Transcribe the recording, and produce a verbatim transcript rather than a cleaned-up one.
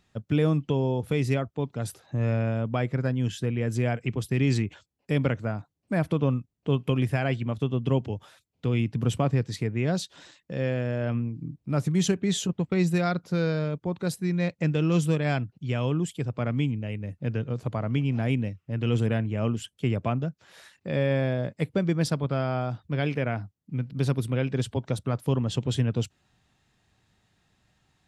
Πλέον το Face the Art Podcast ε, by cretanews dot gr υποστηρίζει έμπρακτα με αυτό τον, το, το λιθαράκι, με αυτόν τον τρόπο το, την προσπάθεια της σχεδίας. Ε, να θυμίσω επίσης ότι το Face the Art Podcast είναι εντελώς δωρεάν για όλους και θα παραμείνει να είναι, θα παραμείνει να είναι εντελώς δωρεάν για όλους και για πάντα. Ε, εκπέμπει μέσα από, τα μεγαλύτερα, μέσα από τις μεγαλύτερες podcast πλατφόρμες όπως είναι το